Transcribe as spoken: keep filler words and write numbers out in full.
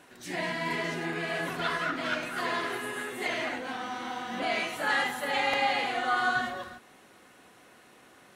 Treasure makes us sail on, makes us sail on.